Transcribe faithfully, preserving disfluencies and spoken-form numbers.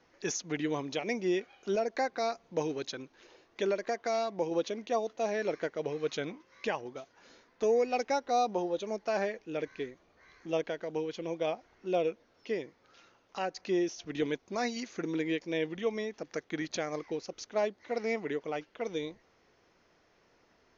इस वीडियो में हम जानेंगे लड़का का बहुवचन कि लड़का का बहुवचन क्या होता है, लड़का का बहुवचन क्या होगा। तो लड़का का बहुवचन होता है लड़के, लड़का का बहुवचन होगा लड़के। आज के इस वीडियो में इतना ही, फिर मिलेंगे एक नए वीडियो में। तब तक के लिए चैनल को सब्सक्राइब कर दें, वीडियो को लाइक कर दें।